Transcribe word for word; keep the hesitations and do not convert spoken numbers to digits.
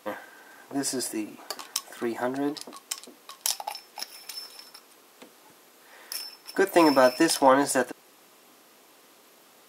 This is the three hundred. Good thing about this one is that the